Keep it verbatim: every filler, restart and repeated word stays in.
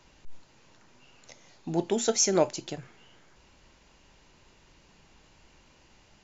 бутусов синоптики